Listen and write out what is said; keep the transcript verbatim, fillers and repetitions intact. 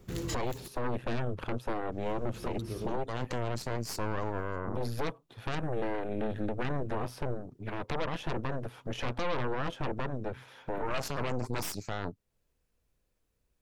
صعيد الصاوي فاهم، خمسة بيلعبوا في صعيد الصاوي. يعني انت مثلا الصاوي او بالظبط فاهم، ل- ل- لبند اصلا يعتبر اشهر بند في، مش يعتبر، هو اشهر بند في. هو اشهر باند في مصر فعلا.